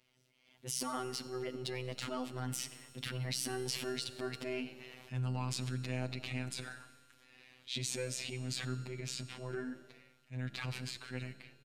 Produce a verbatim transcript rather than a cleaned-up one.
The songs were written during the twelve months between her son's first birthday and the loss of her dad to cancer. She says he was her biggest supporter and her toughest critic.